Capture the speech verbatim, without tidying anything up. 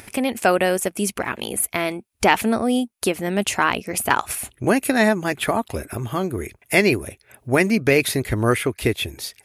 decadent photos of these brownies and definitely give them a try yourself. When can I have my chocolate? I'm hungry. Anyway, Wendy bakes in commercial kitchens.